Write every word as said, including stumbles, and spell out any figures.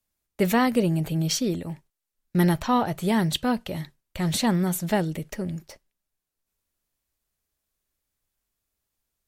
Det väger ingenting i kilo, men att ha ett hjärnspöke kan kännas väldigt tungt.